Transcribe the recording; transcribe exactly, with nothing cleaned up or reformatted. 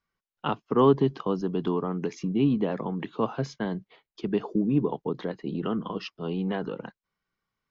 افراد تازه به دوران رسیده‌ای در امریکا هستند که به خوبی با قدرت ایران آشنایی ندارند.